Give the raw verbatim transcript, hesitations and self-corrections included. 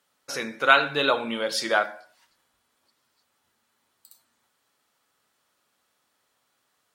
Central de la universidad.